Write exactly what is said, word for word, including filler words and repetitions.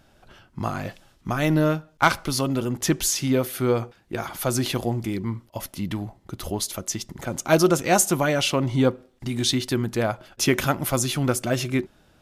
mal meine acht besonderen Tipps hier für ja, Versicherung geben, auf die du getrost verzichten kannst. Also das erste war ja schon hier die Geschichte mit der Tierkrankenversicherung. Das gleiche gilt